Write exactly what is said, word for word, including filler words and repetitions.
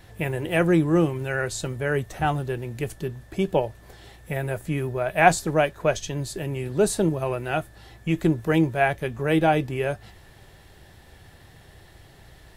And in every room there are some very talented and gifted people. And if you uh, ask the right questions and you listen well enough, you can bring back a great idea.